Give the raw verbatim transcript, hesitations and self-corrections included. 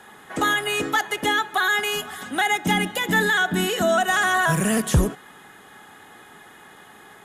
पानीपत का पानी मेरे करके गुलाबी हो रहा।